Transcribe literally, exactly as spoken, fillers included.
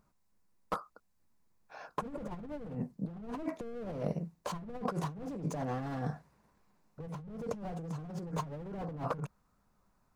근데 나는 영어 할 때 단어 그 단어집 있잖아. 왜 단어집 해가지고 단어집을 다 외우라고 막 그렇게